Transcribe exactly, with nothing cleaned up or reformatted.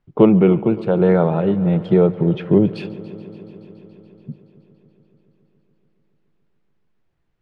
कुल बिल्कुल चलेगा भाई, नेकी और पूछ पूछ।